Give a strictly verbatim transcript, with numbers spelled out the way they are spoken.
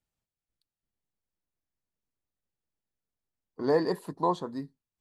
اللي هي الاف اتناشر دي.